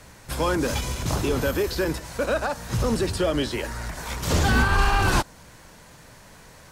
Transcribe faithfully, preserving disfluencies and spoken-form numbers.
Freunde, die unterwegs sind, um sich zu amüsieren.